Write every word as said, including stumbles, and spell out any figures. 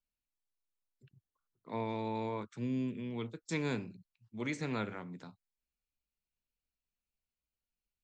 어, 동물 특징은 무리 생활을 합니다.